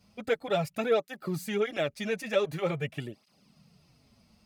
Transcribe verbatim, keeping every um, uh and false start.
ମୁଁ ତାକୁ ରାସ୍ତାରେ ଅତି ଖୁସି ହୋଇ ନାଚି ନାଚି ଯାଉଥିବାର ଦେଖିଲି।